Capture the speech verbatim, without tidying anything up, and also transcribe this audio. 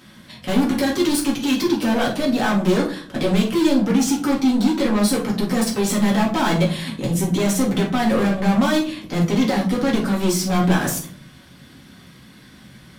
Kayu berkata dos ketika itu digalakkan diambil pada mereka yang berisiko tinggi termasuk petugas barisan hadapan yang sentiasa berdepan orang ramai dan terdedah kepada COVID sembilan belas.